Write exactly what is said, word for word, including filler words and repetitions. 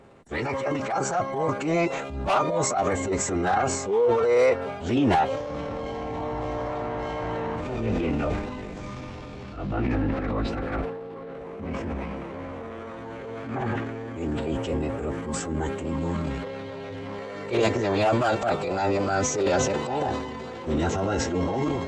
Ven aquí a mi casa porque vamos a reflexionar sobre Rina. Muy bien, ¿no? Amalia le entregó esta carta. Mamá, Enrique me propuso un matrimonio. Quería que se me viera mal para que nadie más se le acercara. Tenía fama de ser un ogro.